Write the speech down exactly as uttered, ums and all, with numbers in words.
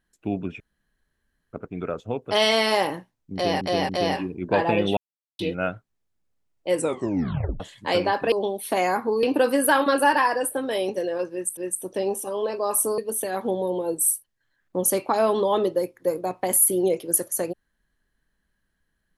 tubos de para pendurar as roupas? É, é, Entendi, é, é. entendi. Igual tem Baralho o de... né? Exato. Nossa, isso é Aí dá muito. pra ir com um ferro e improvisar umas araras também, entendeu? Às vezes, às vezes tu tem só um negócio e você arruma umas. Não sei qual é o nome da, da, da pecinha que você consegue